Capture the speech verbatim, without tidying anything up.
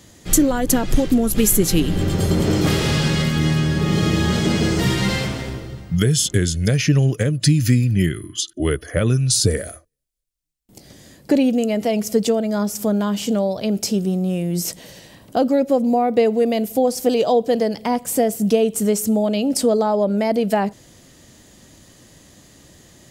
to light up Port Moresby City. This is National M T V News with Helen Seah. Good evening and thanks for joining us for National M T V News. A group of Morebay women forcefully opened an access gate this morning to allow a medevac